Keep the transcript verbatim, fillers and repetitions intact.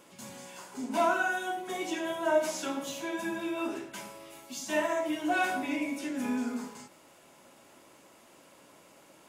What made your love so true? You said you loved me too.